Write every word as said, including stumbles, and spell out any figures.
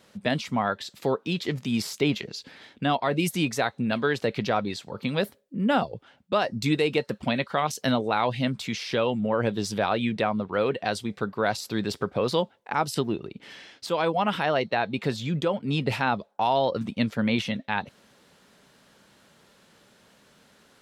benchmarks for each of these stages. Now, are these the exact numbers that Kajabi is working with? No. But do they get the point across and allow him to show more of his value down the road as we progress through this proposal? Absolutely. So I want to highlight that because you don't need to have all of the information at